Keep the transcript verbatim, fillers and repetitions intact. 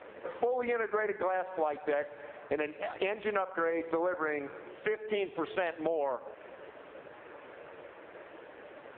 A fully integrated glass flight deck and an engine upgrade delivering fifteen percent more